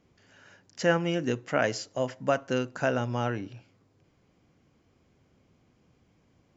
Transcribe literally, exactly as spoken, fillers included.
tell me the price of Butter Calamari